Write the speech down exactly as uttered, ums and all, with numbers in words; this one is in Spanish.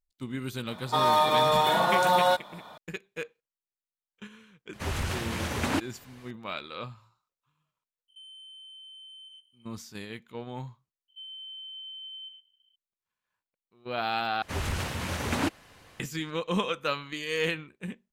Tú vives en la casa del frente. Este es muy malo. No sé cómo. Wow. Eso también.